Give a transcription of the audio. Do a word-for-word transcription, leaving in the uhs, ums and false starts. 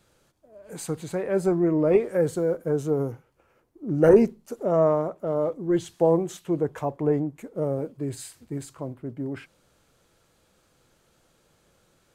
so to say, as a relay, as a as a late uh, uh, response to the coupling, uh, this this contribution.